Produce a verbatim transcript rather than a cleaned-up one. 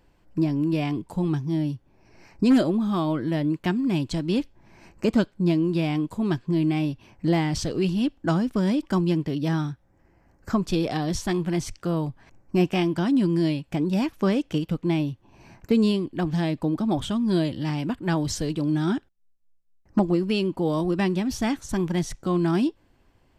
nhận dạng khuôn mặt người. Những người ủng hộ lệnh cấm này cho biết, kỹ thuật nhận dạng khuôn mặt người này là sự uy hiếp đối với công dân tự do. Không chỉ ở San Francisco, ngày càng có nhiều người cảnh giác với kỹ thuật này. Tuy nhiên, đồng thời cũng có một số người lại bắt đầu sử dụng nó. Một ủy viên của Ủy ban giám sát San Francisco nói,